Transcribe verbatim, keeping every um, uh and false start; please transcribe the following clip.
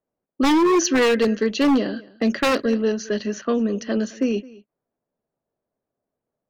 Lee was reared in Virginia and currently lives at his home in Tennessee.